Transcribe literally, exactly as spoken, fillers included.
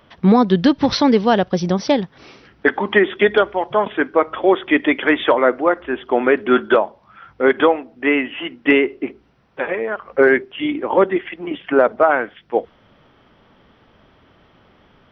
moins de deux pour cent des voix à la présidentielle. Écoutez, ce qui est important, c'est pas trop ce qui est écrit sur la boîte, c'est ce qu'on met dedans. Euh, donc des idées claires euh, qui redéfinissent la base pour